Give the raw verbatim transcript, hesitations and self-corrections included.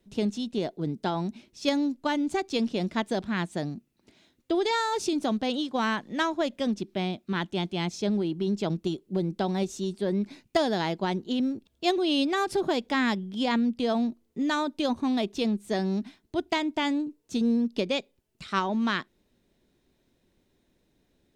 停止着运动，先观察情形，较做拍算。除了心脏病以外，脑血管疾病嘛，常常成为民众伫运动的时阵倒落来原因。因为脑出血较严重，脑中风的症状不单单真激烈头麻。